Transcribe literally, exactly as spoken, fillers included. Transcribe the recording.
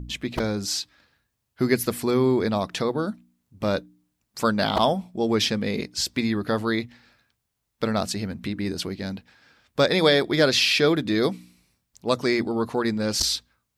because who gets the flu in October? But for now, we'll wish him a speedy recovery. Better not see him in P B this weekend. But anyway, we got a show to do. Luckily, we're recording this